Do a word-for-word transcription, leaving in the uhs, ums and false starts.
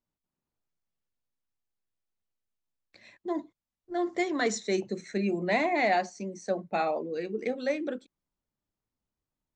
Não, não tem mais feito frio, né? Assim em São Paulo. Eu, eu lembro que